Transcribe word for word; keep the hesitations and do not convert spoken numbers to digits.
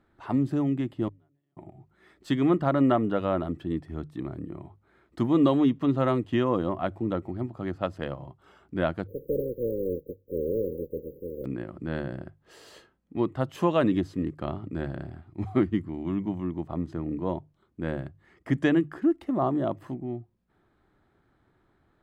밤새운 게 기억나네요. 지금은 다른 남자가 남편이 되었지만요. 두 분 너무 이쁜 사랑 귀여워요. 알콩달콩 행복하게 사세요. 네, 아까 네요. 네, 뭐 다 추억 아니겠습니까? 네, 이거 울고불고 밤새운 거. 네, 그때는 그렇게 마음이 아프고